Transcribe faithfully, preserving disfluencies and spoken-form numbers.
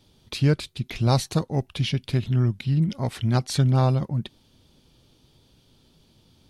Diskutiert die Cluster optische Technologien auf nationaler und